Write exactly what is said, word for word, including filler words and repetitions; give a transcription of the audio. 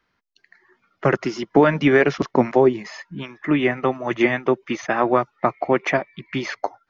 Participó en diversos convoyes, incluyendo Mollendo, Pisagua, Pacocha y Pisco.